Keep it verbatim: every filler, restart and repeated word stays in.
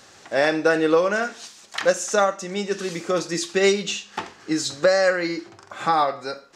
I am Danielone. Let's start immediately because this page is very hard